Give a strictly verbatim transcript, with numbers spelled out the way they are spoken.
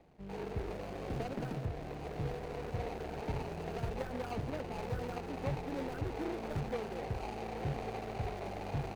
Sarıyan yazdı, sarıyan yazdı, çok sinirlendi, kırmızı kart gördü.